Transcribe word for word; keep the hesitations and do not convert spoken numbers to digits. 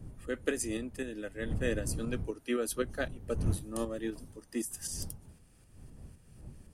Fue presidente de la Real Federación Deportiva Sueca y patrocinó a varios deportistas.